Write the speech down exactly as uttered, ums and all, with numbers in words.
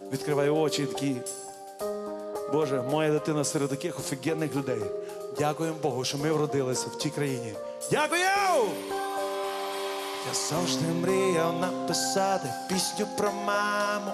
Відкривай очі такі. Боже, моя дитина серед таких офігенних людей. Дякуємо Богу, що ми вродилися в тій країні. Дякую! Я завжди мріяв написати пісню про маму.